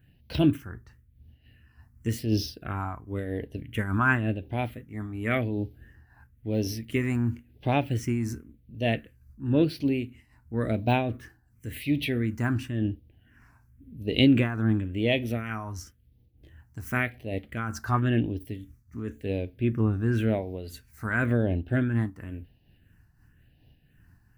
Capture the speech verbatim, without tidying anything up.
comfort. This is uh, where the Jeremiah, the prophet Yirmiyahu, was giving prophecies that mostly were about the future redemption, the ingathering of the exiles, the fact that God's covenant with the with the people of Israel was forever and permanent, and